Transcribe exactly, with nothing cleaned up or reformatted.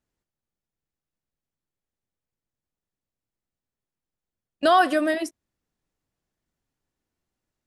No, yo me he visto,